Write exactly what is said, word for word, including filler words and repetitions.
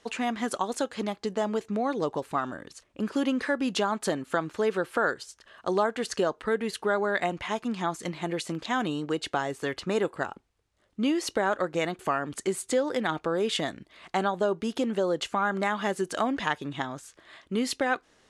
Tram has also connected them with more local farmers, including Kirby Johnson from Flavor First, a larger-scale produce grower and packing house in Henderson County which buys their tomato crop. New Sprout Organic Farms is still in operation, and although Beacon Village Farm now has its own packing house, New Sprout